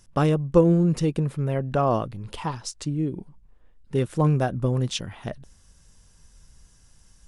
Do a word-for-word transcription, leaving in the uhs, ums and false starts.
by a bone taken from their dog and cast to you. They have flung that bone at your head.